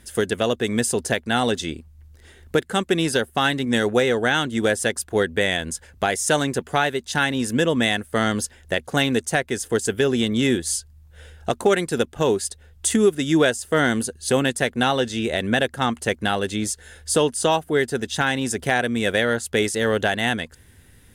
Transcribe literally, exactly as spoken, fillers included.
for developing missile technology. But companies are finding their way around U S export bans by selling to private Chinese middleman firms that claim the tech is for civilian use. According to the Post, two of the U S firms, Zona Technology and Metacomp Technologies, sold software to the Chinese Academy of Aerospace Aerodynamics.